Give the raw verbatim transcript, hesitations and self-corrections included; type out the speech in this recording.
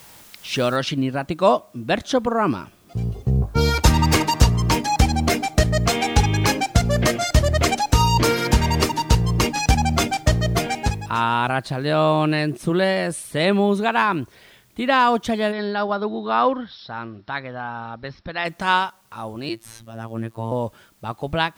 Xorosin Irratiko bertso programa. Arratsaldeon entzule, zemuz gara. Tira, otsailaren laua dugu gaur, santakeda bezpera eta haunitz badagoneko bakoplak